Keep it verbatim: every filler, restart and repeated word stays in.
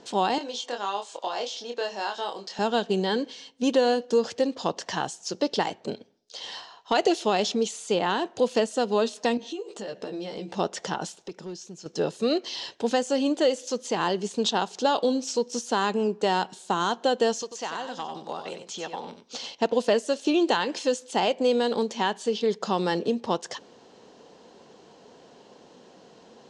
freue mich darauf, euch, liebe Hörer und Hörerinnen, wieder durch den Podcast zu begleiten. Heute freue ich mich sehr, Professor Wolfgang Hinte bei mir im Podcast begrüßen zu dürfen. Professor Hinte ist Sozialwissenschaftler und sozusagen der Vater der Sozialraumorientierung. Herr Professor, vielen Dank fürs Zeitnehmen und herzlich willkommen im Podcast.